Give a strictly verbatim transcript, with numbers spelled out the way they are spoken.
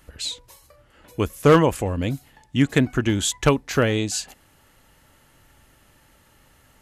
With thermoforming, you can produce tote trays,